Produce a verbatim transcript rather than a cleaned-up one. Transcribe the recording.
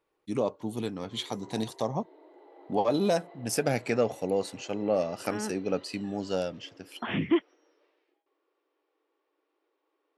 اديله ابروفل ان مفيش حد تاني اختارها، ولا نسيبها كده وخلاص ان شاء الله خمسة مم. يجوا لابسين موزة مش هتفرق؟